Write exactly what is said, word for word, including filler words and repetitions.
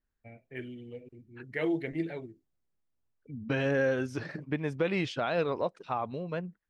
ال- الجو جميل قوي. بز... بالنسبه لي شعائر الاضحى عموما